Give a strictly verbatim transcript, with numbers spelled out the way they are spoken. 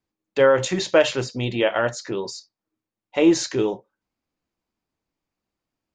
There are two specialist media art schools: Hayes School